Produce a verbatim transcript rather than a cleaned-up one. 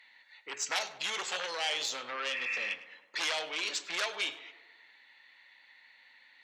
It's not Beautiful Horizon or anything. Piauí is Piauí.